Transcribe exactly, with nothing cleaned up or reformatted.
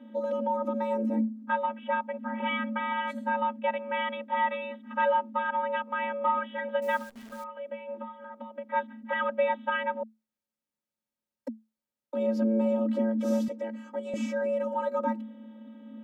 A little more of a man thing. I love shopping for handbags. I love getting mani-pedis. I love bottling up my emotions and never truly being vulnerable because that would be a sign of... Is a male characteristic there. Are you sure you don't want to go back?